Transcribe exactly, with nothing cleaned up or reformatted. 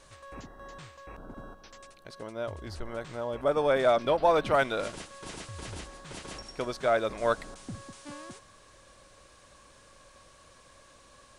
He's coming that. He's coming back that way. By the way, um, don't bother trying to kill this guy. It doesn't work.